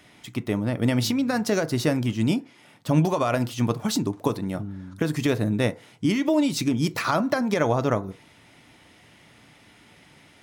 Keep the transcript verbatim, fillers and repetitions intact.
수 있기 때문에 왜냐하면 시민단체가 제시하는 기준이 정부가 말하는 기준보다 훨씬 높거든요. 음. 그래서 규제가 되는데 일본이 지금 이 다음 단계라고 하더라고요.